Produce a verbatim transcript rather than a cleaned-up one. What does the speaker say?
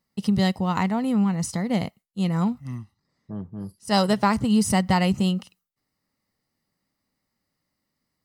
it can be like, well, I don't even want to start it, you know? Mm-hmm. So the fact that you said that, I think